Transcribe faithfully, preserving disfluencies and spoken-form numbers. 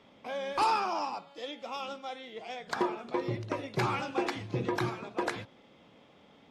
आ, तेरी गाल मरी है गाल मरी तेरी गाल मरी तेरी गाल मरी